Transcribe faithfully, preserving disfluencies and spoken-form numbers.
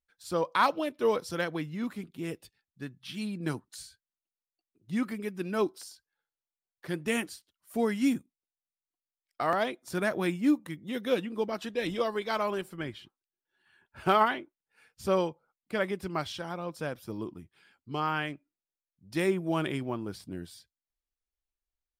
So I went through it so that way you can get the G notes. You can get the notes condensed for you. All right. So that way you can, you're good. You can go about your day. You already got all the information. All right. So can I get to my shout outs? Absolutely. My day one A one listeners.